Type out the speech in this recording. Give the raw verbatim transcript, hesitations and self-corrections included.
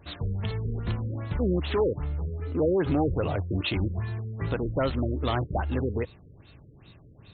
Oh, sure. There is more to life than cheese, but it does make life that little bit